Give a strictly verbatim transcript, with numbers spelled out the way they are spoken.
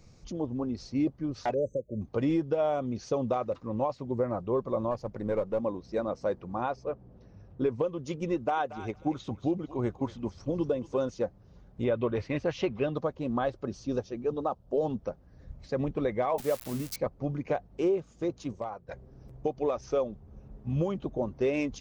Municípios, tarefa cumprida, missão dada pelo nosso governador, pela nossa primeira-dama Luciana Saito Massa, levando dignidade, recurso público, recurso do Fundo da Infância e Adolescência, chegando para quem mais precisa, chegando na ponta. Isso é muito legal, ver a política pública efetivada. População muito contente,